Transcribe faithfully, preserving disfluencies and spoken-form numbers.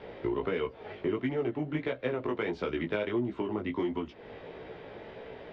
europeo e l'opinione pubblica era propensa ad evitare ogni forma di coinvolgimento.